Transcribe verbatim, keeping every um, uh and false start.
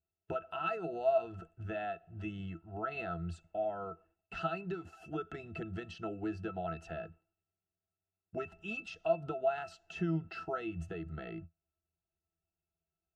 But I love that the Rams are kind of flipping conventional wisdom on its head. With each of the last two trades they've made,